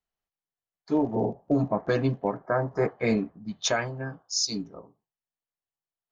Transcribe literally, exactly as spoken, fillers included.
Tuvo un papel importante en "The China Syndrome".